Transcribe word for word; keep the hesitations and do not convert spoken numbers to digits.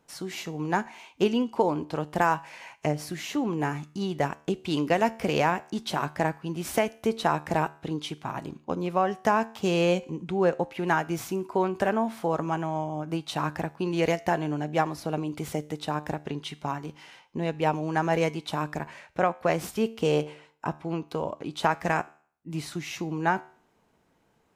Sushumna, e l'incontro tra eh, Sushumna, Ida e Pingala crea i chakra, quindi sette chakra principali. Ogni volta che due o più nadi si incontrano formano dei chakra, quindi in realtà noi non abbiamo solamente sette chakra principali, noi abbiamo una marea di chakra, però questi che appunto i chakra di Sushumna